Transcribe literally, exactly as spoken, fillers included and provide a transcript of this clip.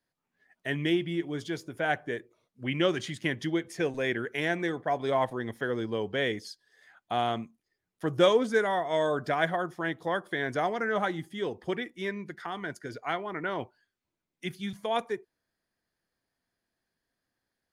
And maybe it was just the fact that we know that Chiefs can't do it till later, and they were probably offering a fairly low base. Um, for those that are, are diehard Frank Clark fans, I want to know how you feel. Put it in the comments because I want to know if you thought that